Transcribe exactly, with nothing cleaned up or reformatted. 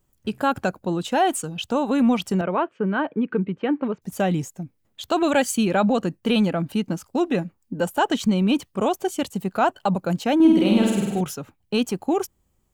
И как так получается, что вы можете нарваться на некомпетентного специалиста? Чтобы в России работать тренером в фитнес-клубе, достаточно иметь просто сертификат об окончании тренерских курсов. Эти курсы